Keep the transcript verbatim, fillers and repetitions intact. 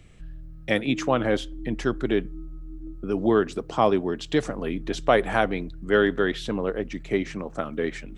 And each one has interpreted the words, the Pali words, differently, despite having very, very similar educational foundations.